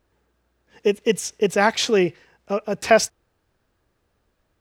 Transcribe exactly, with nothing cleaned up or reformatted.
It, it's, it's actually a, a test